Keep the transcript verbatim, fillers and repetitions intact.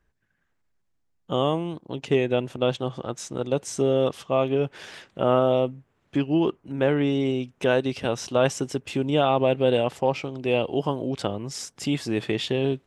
Ähm, okay, dann vielleicht noch als eine letzte Frage. Äh, Beruht Mary Geidikas leistete Pionierarbeit bei der Erforschung der Orang-Utans, Tiefseefische,